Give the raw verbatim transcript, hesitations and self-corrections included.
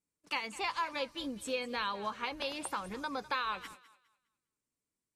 感谢二位并肩呐、啊，我还没嗓子那么大。